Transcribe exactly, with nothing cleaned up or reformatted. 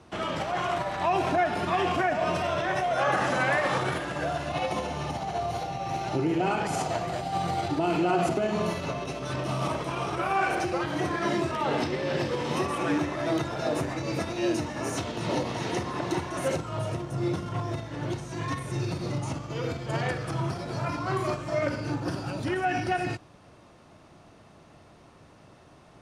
Open, open. Relax. Maglatspen.